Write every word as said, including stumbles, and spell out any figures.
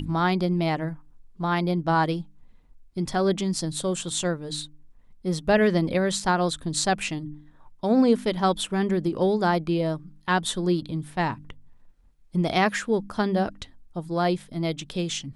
mind and matter, mind and body, intelligence and social service, is better than Aristotle's conception only if it helps render the old idea obsolete in fact, in the actual conduct of life and education.